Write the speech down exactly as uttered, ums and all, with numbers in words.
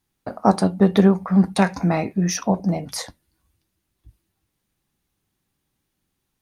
At it bedriuw kontakt mei ús opnimt.